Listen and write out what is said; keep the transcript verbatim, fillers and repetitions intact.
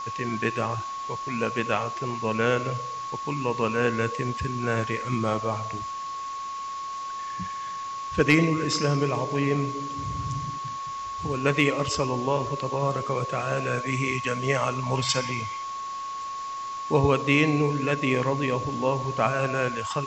بدعة وكل بدعة ضلالة وكل ضلالة في النار. أما بعد، فدين الإسلام العظيم هو الذي أرسل الله تبارك وتعالى به جميع المرسلين، وهو الدين الذي رضيه الله تعالى لخلقه